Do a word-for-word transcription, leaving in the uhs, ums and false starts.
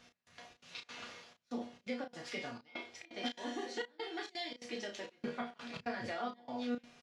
そうでかちゃんつけたのね。つけて何もしないでつけちゃったけどかなちゃんはもう